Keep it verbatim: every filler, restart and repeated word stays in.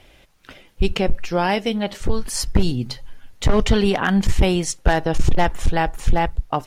He kept driving at full speed, totally unfazed by the flap, flap, flap of